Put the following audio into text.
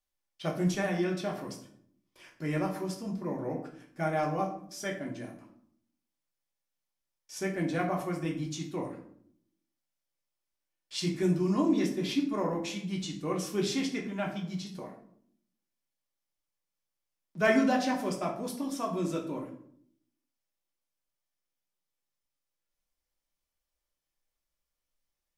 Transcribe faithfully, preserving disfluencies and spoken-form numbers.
Și atunci el ce a fost? Păi el a fost un proroc care a luat second job. Second job a fost de ghicitor. Și când un om este și proroc și ghicitor, sfârșește prin a fi ghicitor. Dar Iuda ce a fost? Apostol sau vânzător?